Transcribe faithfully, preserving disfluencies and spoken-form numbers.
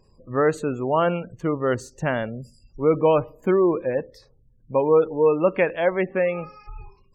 verses one through verse ten. We'll go through it, but we'll, we'll look at everything